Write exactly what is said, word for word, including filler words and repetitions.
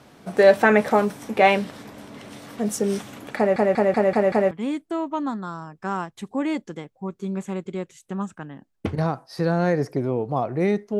The Famicom game and some kind of kind of kind of kind of kind of kind of 冷凍バナナがチョコレートでコーティングされてるやつ知ってますかね？いや、知らないですけど、まあ、冷凍